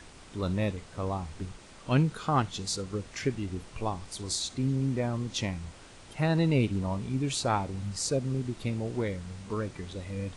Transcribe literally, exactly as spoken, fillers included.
Blennetic Calliope, unconscious of retributive plots, was steaming down the channel, cannonading on either side when he suddenly became aware of breakers ahead.